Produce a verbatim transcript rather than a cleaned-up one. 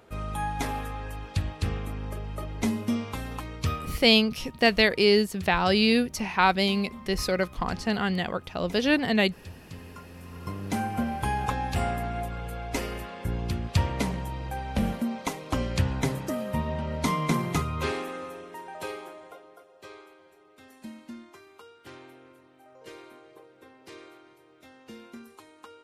think that there is value to having this sort of content on network television, and I